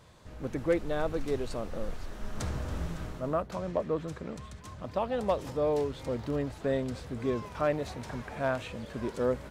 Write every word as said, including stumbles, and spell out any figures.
with the great navigators on earth. I'm not talking about those in canoes. I'm talking about those who are doing things to give kindness and compassion to the earth